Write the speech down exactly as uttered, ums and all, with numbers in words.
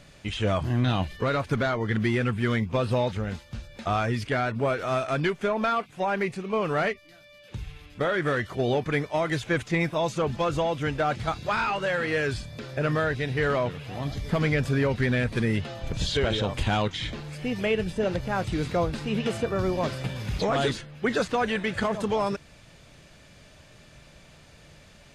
show. I know. Right off the bat, we're going to be interviewing Buzz Aldrin. Uh, he's got, what, uh, a new film out? Fly Me to the Moon, right? Very, very cool. Opening August fifteenth. Also, buzz aldrin dot com. Wow, there he is. An American hero. Coming into the Opie and Anthony special couch. Steve made him sit on the couch. He was going, Steve, he can sit wherever he wants. Well, I just, we just thought you'd be comfortable on the